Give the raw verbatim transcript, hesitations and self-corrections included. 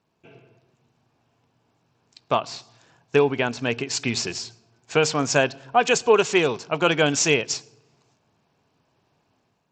But they all began to make excuses. First one said, I've just bought a field. I've got to go and see it.